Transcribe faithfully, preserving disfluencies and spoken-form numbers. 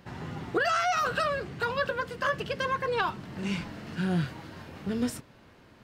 Wala ya! Kamu tempat si Tanti, kita makan yuk. Eh, lemes.